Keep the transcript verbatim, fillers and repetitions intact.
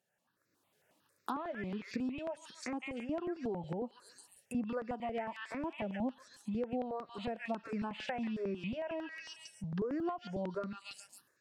Авель принес эту веру Богу, и благодаря этому его жертвоприношение веры было Богом